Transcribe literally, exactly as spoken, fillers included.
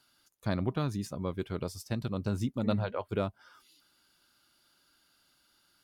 keine Mutter, sie ist aber virtuelle Assistentin und dann sieht man dann Mhm. halt auch wieder,